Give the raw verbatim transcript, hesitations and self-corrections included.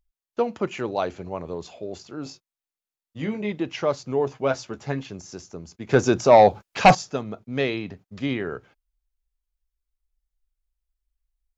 Don't put your life in one of those holsters. You need to trust Northwest Retention Systems because it's all custom-made gear.